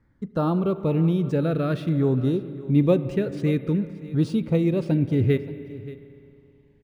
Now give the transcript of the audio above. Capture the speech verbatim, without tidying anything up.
Tamraparni ಜಲರಾಶಿಯೋಗೆ ನಿಬಧ್ಯ ಸೇತುಂ ವಿಶಿಖೈರಸಂಖ್ಯೈಃ